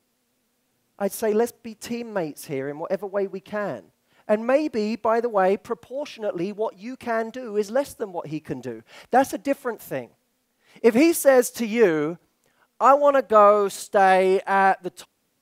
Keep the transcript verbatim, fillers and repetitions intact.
I'd say let's be teammates here in whatever way we can. And maybe, by the way, proportionately, what you can do is less than what he can do. That's a different thing. If he says to you, I want to go stay at the top